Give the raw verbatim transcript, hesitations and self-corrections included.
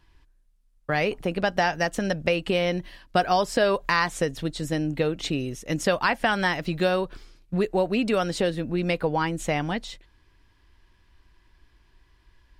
Right? Think about that. That's in the bacon, but also acids, which is in goat cheese. And so I found that if you go, we, what we do on the show is we make a wine sandwich.